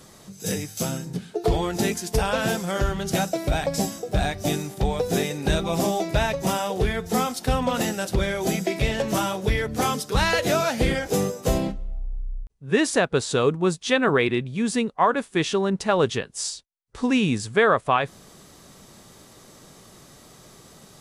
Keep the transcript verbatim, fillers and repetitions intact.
They find Corn takes his time, Herman's got the facts. Back and forth, they never hold back. My weird prompts, come on in, that's where we begin. My weird prompts, glad you're here. This episode was generated using artificial intelligence. Please verify.